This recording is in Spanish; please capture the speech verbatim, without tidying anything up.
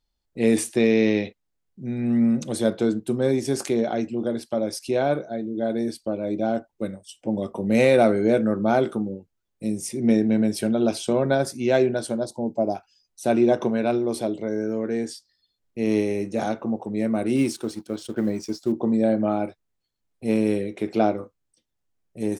Este, mm, o sea, tú, tú me dices que hay lugares para esquiar, hay lugares para ir a, bueno, supongo a comer, a beber, normal, como en sí- me, me mencionas las zonas y hay unas zonas como para salir a comer a los alrededores, eh, ya como comida de mariscos y todo esto que me dices tú, comida de mar, eh, que claro.